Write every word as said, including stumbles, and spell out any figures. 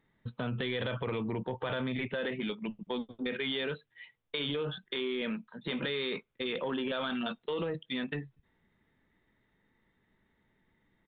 constante guerra por los grupos paramilitares y los grupos guerrilleros, ellos eh, siempre eh, obligaban a todos los estudiantes